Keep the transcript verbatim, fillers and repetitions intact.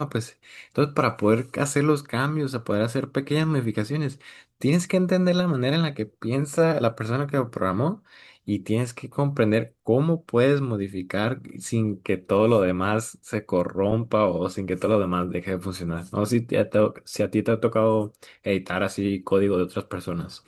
Ah, pues, entonces para poder hacer los cambios, a poder hacer pequeñas modificaciones, tienes que entender la manera en la que piensa la persona que lo programó y tienes que comprender cómo puedes modificar sin que todo lo demás se corrompa o sin que todo lo demás deje de funcionar. No sé si, te ha to- si a ti te ha tocado editar así código de otras personas.